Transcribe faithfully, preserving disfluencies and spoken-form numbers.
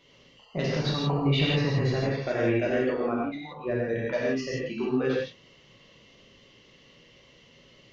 Estas son condiciones necesarias para evitar el dogmatismo y albergar incertidumbres